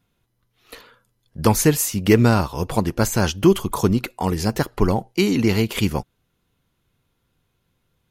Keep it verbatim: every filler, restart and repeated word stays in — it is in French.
Dans celle-ci, Gaimard reprend des passages d'autres chroniques en les interpolant et les réécrivant.